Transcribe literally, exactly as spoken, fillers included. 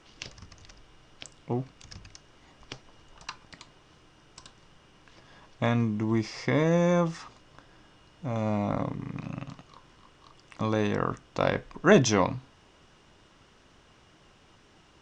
Oh. And we have um, layer type region.